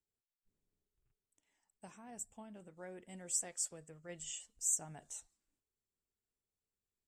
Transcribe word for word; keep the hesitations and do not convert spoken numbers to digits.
The highest point of the road intersects with the ridge summit.